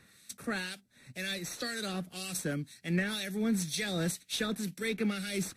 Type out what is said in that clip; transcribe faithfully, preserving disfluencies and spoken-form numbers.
crap, and I started off awesome, and now everyone's jealous. Shelton's breaking my heist.